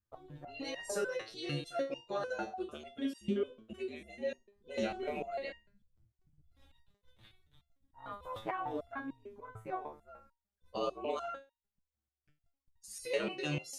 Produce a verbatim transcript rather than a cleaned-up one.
Nessa daqui a gente vai concordar, porque eu prefiro entender melhor a memória. Qual que é a outra amiga ansiosa? Ó, vamos lá. Ser um denunciante